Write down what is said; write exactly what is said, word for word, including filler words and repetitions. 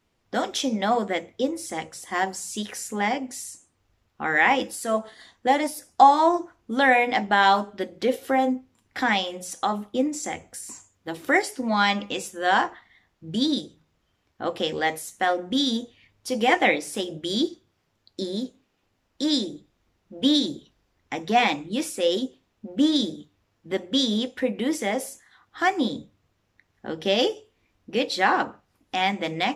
Don't you know that insects have six legs? All right, so let us all learn about the different kinds of insects. The first one is the bee. Okay, let's spell bee together. Say B, E, E, bee. Again, you say bee. The bee produces honey. Okay, good job. And the next